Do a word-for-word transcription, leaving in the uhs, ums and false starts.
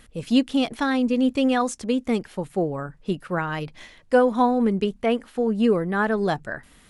"If you can't find anything else to be thankful for," he cried, "go home and be thankful you are not a leper."